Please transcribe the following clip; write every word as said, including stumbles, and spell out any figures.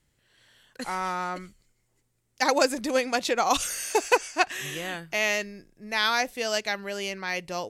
Um, I wasn't doing much at all. Yeah. And now I feel like I'm really in my adult